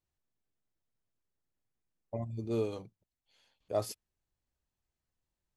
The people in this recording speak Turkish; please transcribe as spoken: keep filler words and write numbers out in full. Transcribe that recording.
Anladım. Ya